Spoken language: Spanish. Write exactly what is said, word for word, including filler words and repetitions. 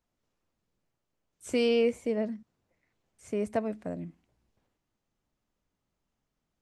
Sí, sí, la- sí, está muy padre.